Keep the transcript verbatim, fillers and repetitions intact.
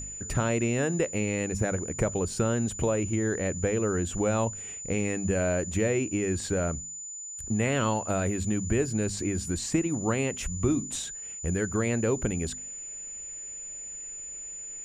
tight end, and has had a, a couple of sons play here at Baylor as well. And uh, Jay is uh, now, uh, his new business is the City Ranch Boots, and their grand opening is